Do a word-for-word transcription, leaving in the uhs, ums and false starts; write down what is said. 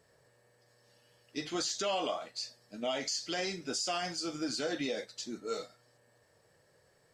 It was starlight, and I explained the signs of the zodiac to her.